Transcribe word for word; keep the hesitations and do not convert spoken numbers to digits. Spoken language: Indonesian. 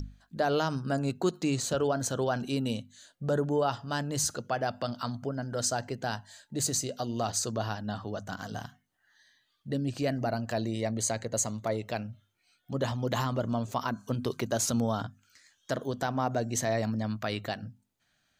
dalam mengikuti seruan-seruan ini berbuah manis kepada pengampunan dosa kita di sisi Allah Subhanahu wa Ta'ala. Demikian barangkali yang bisa kita sampaikan. Mudah-mudahan bermanfaat untuk kita semua, terutama bagi saya yang menyampaikan.